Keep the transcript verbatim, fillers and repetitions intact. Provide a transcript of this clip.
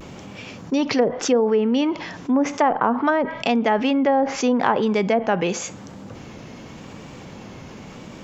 Nicolette Teo Wei Min, Mustaq Ahmad and Davinder Singh are in the database.